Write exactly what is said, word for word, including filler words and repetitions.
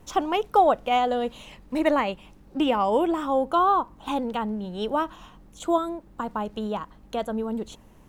ฉันไม่โกรธแกเลยไม่เป็นไรเดี๋ยวเราก็แพลนกันนี้ว่าช่วงปลายปลายปีอ่ะแกจะมีวันหยุด